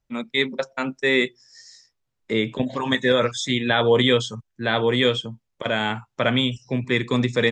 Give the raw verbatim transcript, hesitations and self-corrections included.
¿no? Que es bastante eh, comprometedor, sí, laborioso, laborioso para, para mí cumplir con diferentes